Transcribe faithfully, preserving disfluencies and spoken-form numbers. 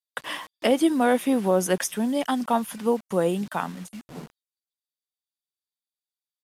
Eddie Murphy was extremely uncomfortable playing comedy.